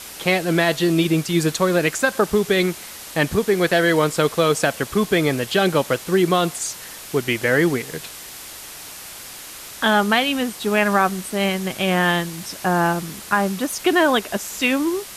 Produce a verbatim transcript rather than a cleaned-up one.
can't imagine needing to use a toilet except for pooping, and pooping with everyone so close after pooping in the jungle for three months would be very weird. Uh, my name is Joanna Robinson, and um, I'm just gonna like assume